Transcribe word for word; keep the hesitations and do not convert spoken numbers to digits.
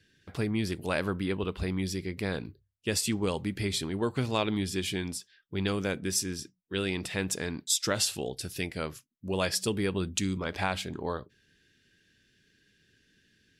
play music. Will I ever be able to play music again? Yes, you will. Be patient. We work with a lot of musicians. We know that this is really intense and stressful to think of, will I still be able to do my passion? Or